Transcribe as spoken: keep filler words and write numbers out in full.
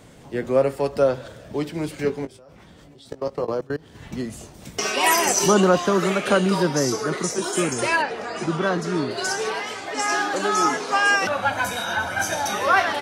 E agora falta oito minutos pro jogo começar. A gente tem lá pra library e é isso. Mano, ela tá usando a camisa, velho, da professora do Brasil.